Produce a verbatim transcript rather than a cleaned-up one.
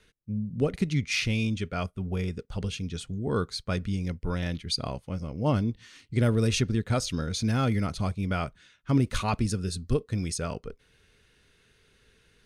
what could you change about the way that publishing just works by being a brand yourself? Well, I thought, one, you can have a relationship with your customers. So now you're not talking about how many copies of this book can we sell, but